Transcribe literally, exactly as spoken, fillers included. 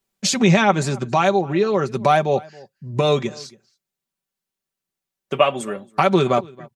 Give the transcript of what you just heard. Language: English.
The question we have is, is the Bible real or is the Bible bogus? The Bible's real. I believe the Bible.